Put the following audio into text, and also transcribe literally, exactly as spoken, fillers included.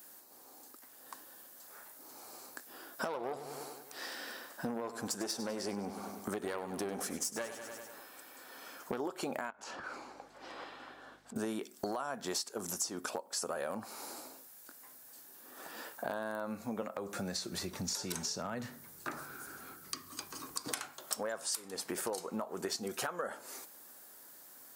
Hello all, and welcome to this amazing video I'm doing for you today. We're looking at the largest of the two clocks that I own. Um, I'm going to open this up so you can see inside. We have seen this before, but not with this new camera.